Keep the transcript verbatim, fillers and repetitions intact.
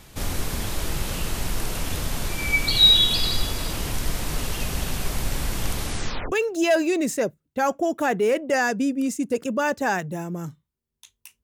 Ƙungiyar UNICEF ta koka da yadda B B C ta ƙi ba ta dama.